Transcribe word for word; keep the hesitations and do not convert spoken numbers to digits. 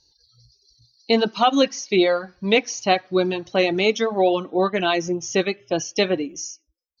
In the public sphere, mixed-tech women play a major role in organizing civic festivities.